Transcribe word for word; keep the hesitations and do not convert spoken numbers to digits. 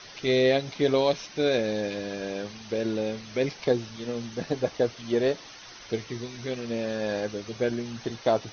che anche Lost è un bel, un bel casino un bel da capire, perché comunque non è, è bello intricato